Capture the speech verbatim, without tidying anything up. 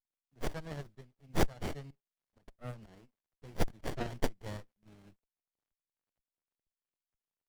the Senate has been in session like all night, basically trying to get the